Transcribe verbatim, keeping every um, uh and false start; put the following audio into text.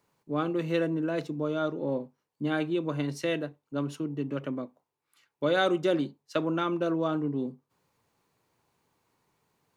wandu hirani laaci boyaru o nyaagimo hen seeɗa ngam sudde dota makko. Boyaru jali sabu namdal wandu ndu.